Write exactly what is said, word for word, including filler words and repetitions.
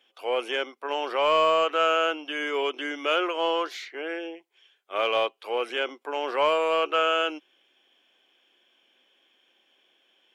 Troisième plongeade du haut du Melrocher. À la troisième plongeade